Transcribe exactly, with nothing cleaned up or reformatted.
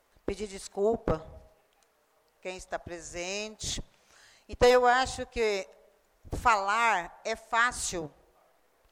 pedir desculpa quem está presente. Então, eu acho que falar é fácil,